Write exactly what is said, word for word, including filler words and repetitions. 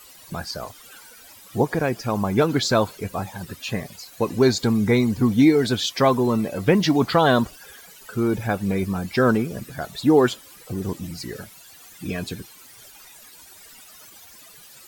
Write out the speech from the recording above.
Myself. What could I tell my younger self if I had the chance? What wisdom gained through years of struggle and eventual triumph could have made my journey, and perhaps yours, a little easier? The answer to